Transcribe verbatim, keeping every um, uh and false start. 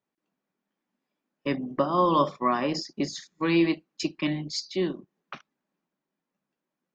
A bowl of rice is free with chicken stew.